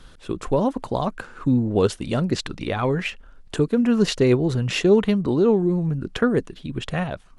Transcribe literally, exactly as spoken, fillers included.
So twelve o'clock, who was the youngest of the hours, took him to the stables and showed him the little room in the turret that he was to have.